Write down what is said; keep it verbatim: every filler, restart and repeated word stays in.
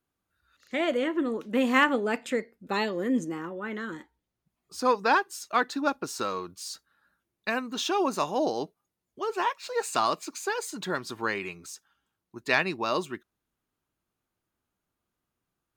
Hey, they have an, they have electric violins now. Why not? So that's our two episodes. And the show as a whole was actually a solid success in terms of ratings, with Danny Wells rec-